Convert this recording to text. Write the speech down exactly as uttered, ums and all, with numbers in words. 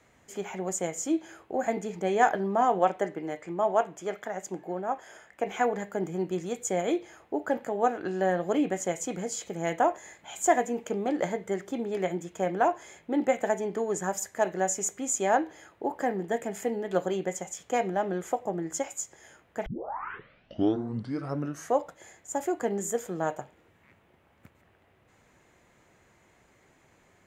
فيه الحلوى ساعتي. وعندي هنايا الماء ورد البنات، الماء ورد ديال قرعه مكونه، كنحاول هكا ندهن به اليد تاعي وكنكور الغريبه تاعتي بهذا الشكل هذا حتى غادي نكمل هاد الكميه اللي عندي كامله. من بعد غادي ندوزها في سكر كلاصي سبيسيال وكنبدا كنفند الغريبه تاعتي كامله من الفوق ومن التحت وكنديرها من الفوق صافي وكننزل في اللاطه.